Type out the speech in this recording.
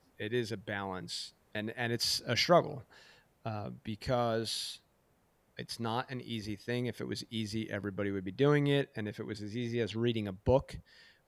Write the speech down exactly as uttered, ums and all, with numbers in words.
it is a balance, and, and it's a struggle uh, because it's not an easy thing. If it was easy, everybody would be doing it. And if it was as easy as reading a book,